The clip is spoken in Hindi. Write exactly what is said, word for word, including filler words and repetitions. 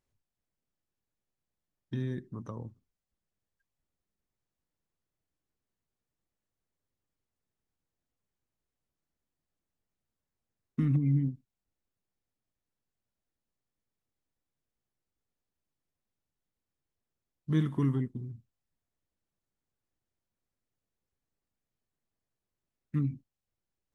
ये बताओ। हम्म हम्म, हम्म। बिल्कुल बिल्कुल। हम्म